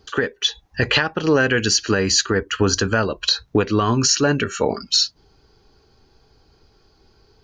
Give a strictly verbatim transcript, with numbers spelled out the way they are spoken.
Script. A capital letter display script was developed, with long slender forms.